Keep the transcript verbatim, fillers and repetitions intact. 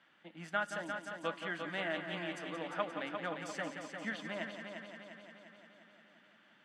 He's not saying, look, here's a man, he needs a little help. No, he's saying, here's a man.